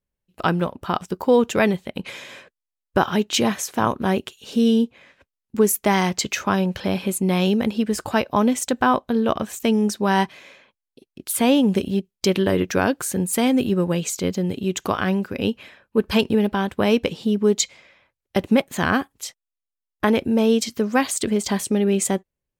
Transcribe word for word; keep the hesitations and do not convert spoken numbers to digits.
I'm not part of the court or anything. But I just felt like he was there to try and clear his name. And he was quite honest about a lot of things, where saying that you did a load of drugs and saying that you were wasted and that you'd got angry would paint you in a bad way. But he would admit that. And it made the rest of his testimony where he said